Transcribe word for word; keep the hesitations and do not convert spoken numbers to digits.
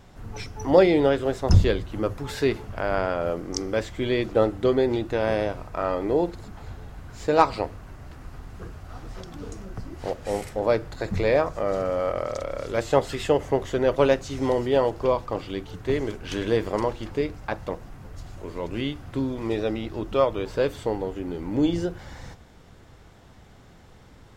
Moi, il y a une raison essentielle qui m'a poussé à basculer d'un domaine littéraire à un autre, c'est l'argent. On, on, on va être très clair, euh, la science-fiction fonctionnait relativement bien encore quand je l'ai quitté, mais je l'ai vraiment quitté à temps. Aujourd'hui, tous mes amis auteurs de S F sont dans une mouise.